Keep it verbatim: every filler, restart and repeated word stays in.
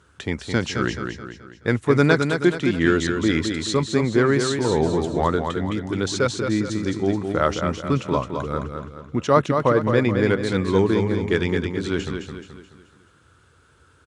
eighteenth century, and for the next fifty years at least, something very slow was wanted to meet the necessities of the old-fashioned flintlock gun, which occupied many minutes in loading and getting into position.